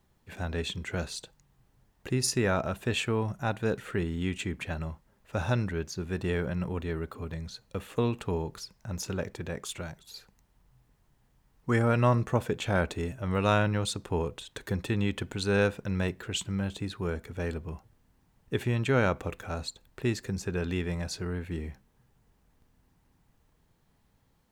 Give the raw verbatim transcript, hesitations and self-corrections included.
Foundation Trust. Please see our official advert-free YouTube channel for hundreds of video and audio recordings of full talks and selected extracts. We are a non-profit charity and rely on your support to continue to preserve and make Krishnamurti's work available. If you enjoy our podcast, please consider leaving us a review.